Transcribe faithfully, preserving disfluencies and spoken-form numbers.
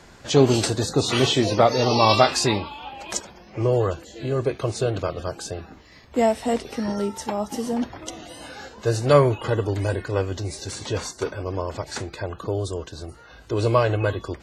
Children to discuss some issues about the M M R vaccine. Laura, you're a bit concerned about the vaccine. Yeah, I've heard it can lead to autism. There's no credible medical evidence to suggest that M M R vaccine can cause autism. There was a minor medical